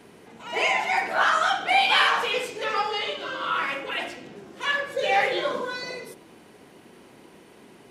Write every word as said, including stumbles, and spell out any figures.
There's your column beat out! What is going on? What? How dare you?